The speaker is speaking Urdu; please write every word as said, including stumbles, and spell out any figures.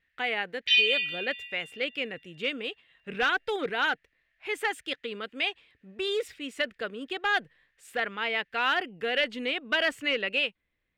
قیادت کے غلط فیصلے کے نتیجے میں راتوں رات حصص کی قیمت میں بیس فیصد کمی کے بعد سرمایہ کار گرجنے برسنے لگے۔